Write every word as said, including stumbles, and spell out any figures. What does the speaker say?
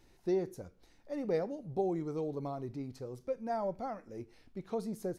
theatre. Anyway, I won't bore you with all the minor details, but now apparently, because he says